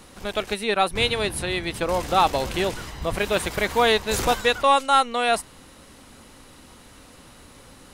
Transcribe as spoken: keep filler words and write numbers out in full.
Ну и только Зи разменивается, и ветерок, даблкил. Но Фридосик приходит из-под бетона, но и